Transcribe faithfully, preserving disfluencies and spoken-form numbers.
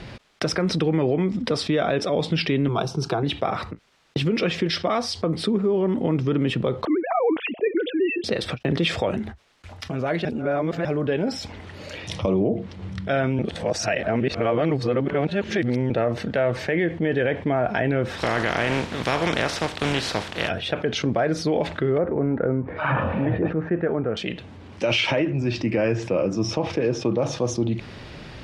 das Ganze drumherum, das wir als Außenstehende meistens gar nicht beachten. Ich wünsche euch viel Spaß beim Zuhören und würde mich über selbstverständlich freuen. Dann sage ich hallo Dennis. Hallo. Ähm, da, da fällt mir direkt mal eine Frage ein. Warum Airsoft und nicht Software? Ich habe jetzt schon beides so oft gehört und ähm, mich interessiert der Unterschied. Da scheiden sich die Geister. Also Software ist so das, was so die